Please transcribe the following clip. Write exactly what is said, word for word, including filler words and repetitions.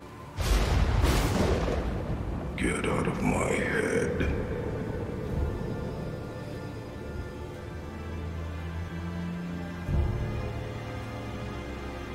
Get out of my head.